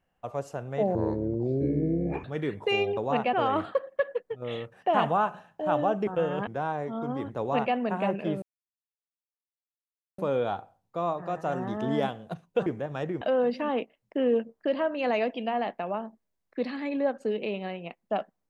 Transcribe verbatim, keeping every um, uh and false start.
เพราะฉันไม่โอ้ไม่ดื่มโค้กแต่ว่าเออถามว่าถามว่าดื่มได้คุณบิ่มแต่ว่าถ้าให้พรีเฟอร์อ่ะก็ก็จะหลีกเลี่ยงดื่มได้ไหมดื่มเออใช่คือคือถ้ามีอะไรก็กินได้แหละแต่ว่าคือถ้าให้เลือกซื้อเองอะไรเงี้ยจะ